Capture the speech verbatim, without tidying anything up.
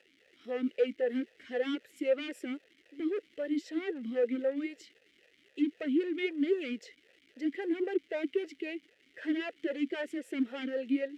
हम एहि तरहक खराब सेवा सँ बहुत परेशान भऽ गेलहुँ अछि। ई पहिल बेर नहि अछि जखन हमर पैकेजकेँ खराब तरीका सँ सम्हारल गेल।